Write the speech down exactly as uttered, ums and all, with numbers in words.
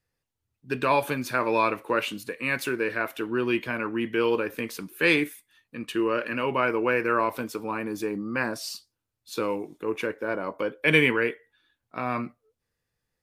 the Dolphins have a lot of questions to answer. They have to really kind of rebuild, I think, some faith in Tua. And oh, by the way, their offensive line is a mess. So go check that out. But at any rate, um,